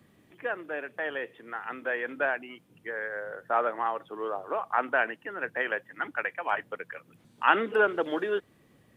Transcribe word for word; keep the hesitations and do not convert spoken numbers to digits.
அந்த இரட்டை இலை சின்னம் அந்த எந்த அணிக்கு சாதகமா அவர் சொல்வதாகளோ அந்த அணிக்கு அந்த இரட்டை இலை சின்னம் கிடைக்க வாய்ப்பு இருக்கிறது. அன்று அந்த முடிவு